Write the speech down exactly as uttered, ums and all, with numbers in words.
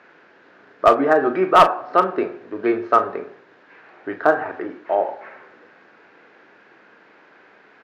But we have to give up something to gain something. We can't have it all.